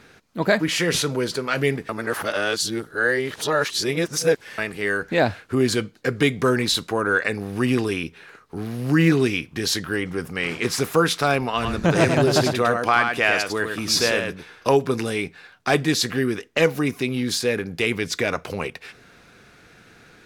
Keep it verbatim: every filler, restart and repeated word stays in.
Okay. We share some wisdom. I mean, I'm going to sing it here, yeah. who is a, a big Bernie supporter and really, really disagreed with me. It's the first time on the, him listening to our podcast where he said openly, I disagree with everything you said, and David's got a point.